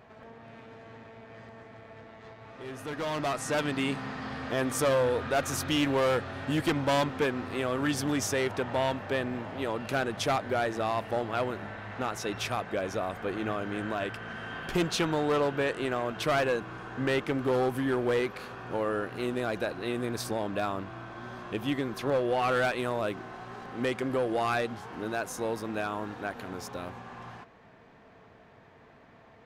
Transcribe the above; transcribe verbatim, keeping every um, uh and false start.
Is they're going about seventy, and so that's a speed where you can bump and, you know, reasonably safe to bump and, you know, kind of chop guys off. Well, I wouldn't not say chop guys off, but you know what I mean, like pinch them a little bit, you know, and try to make them go over your wake or anything like that, anything to slow them down. If you can throw water at, you know, like make them go wide, then that slows them down, that kind of stuff.